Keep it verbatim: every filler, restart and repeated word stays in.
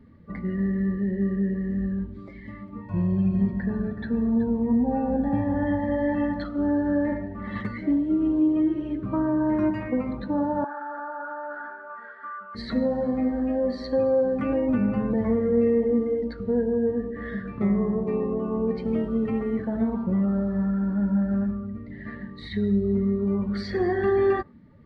que, et que tout mon être vibre pour toi. Sois seul maître, ô divin roi, source